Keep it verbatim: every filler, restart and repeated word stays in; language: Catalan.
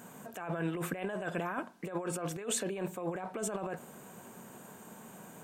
acceptaven l'ofrena de gra, llavors els déus serien favorables a la batalla.